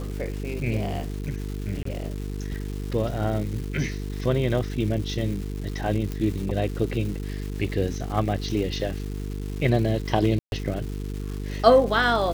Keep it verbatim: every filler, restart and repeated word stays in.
comfort food. Mm. Yeah, mm. yeah. But um, funny enough, you mentioned Italian food and you like cooking, because I'm actually a chef in an Italian restaurant. Oh wow!